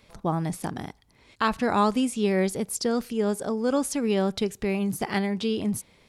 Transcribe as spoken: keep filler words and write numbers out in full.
Wellness Summit. After all these years, it still feels a little surreal to experience the energy and